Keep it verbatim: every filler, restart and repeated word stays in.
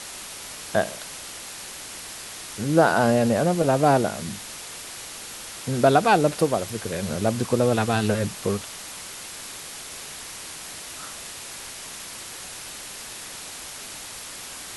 أ- لا يعني انا بلعبها على بلعبها على اللابتوب على فكره، يعني اللاب دي كلها بلعبها على اللاب برضه.